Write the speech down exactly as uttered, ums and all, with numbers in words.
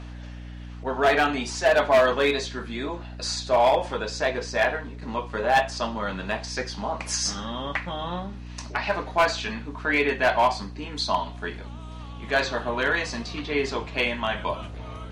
We're right on the set of our latest review, a stall for the Sega Saturn. You can look for that somewhere in the next six months. Uh-huh. I have a question. Who created that awesome theme song for you? You guys are hilarious, and T J is okay in my book.